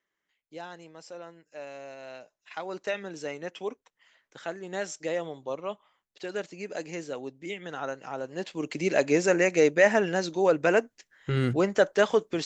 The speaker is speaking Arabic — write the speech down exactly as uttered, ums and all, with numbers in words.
يعني مثلا آه، حاول تعمل زي نتورك، تخلي ناس جايه من بره بتقدر تجيب اجهزه وتبيع من على على النتورك دي الاجهزه اللي هي جايباها لناس جوه البلد، امم وانت بتاخد